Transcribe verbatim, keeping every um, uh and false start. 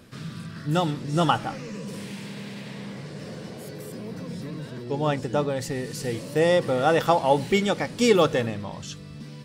No, no mata. Como ha intentado con ese seis C, pero lo ha dejado a un piño que aquí lo tenemos.